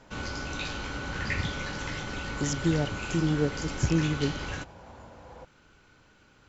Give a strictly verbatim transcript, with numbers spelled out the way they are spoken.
сбер ты мой трусливый